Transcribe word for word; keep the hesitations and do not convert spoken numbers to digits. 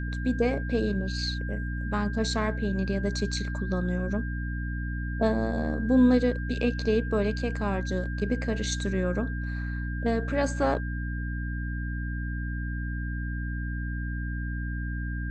Bir de peynir. Eee, ben kaşar peyniri ya da çeçil kullanıyorum. Eee, bunları bir ekleyip böyle kek harcı gibi karıştırıyorum. Eee, pırasa